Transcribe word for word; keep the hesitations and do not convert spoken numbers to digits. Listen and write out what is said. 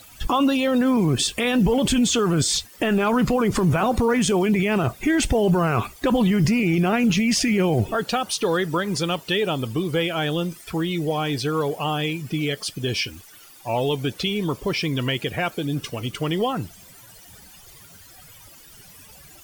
on-the-air news and bulletin service. And now reporting from Valparaiso, Indiana, here's Paul Brown, W D nine G C O. Our top story brings an update on the Bouvet Island three Y zero I D expedition. All of the team are pushing to make it happen in twenty twenty-one.